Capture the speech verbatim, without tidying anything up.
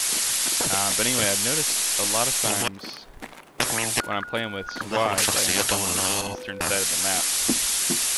Uh, but anyway, I've noticed a lot of times when I'm playing with squads, I end up on the eastern side of the map.